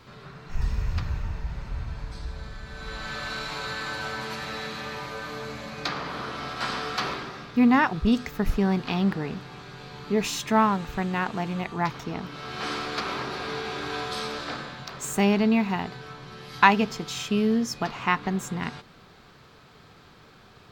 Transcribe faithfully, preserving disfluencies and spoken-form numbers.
You're not weak for feeling angry. You're strong for not letting it wreck you. Say it in your head. I get to choose what happens next.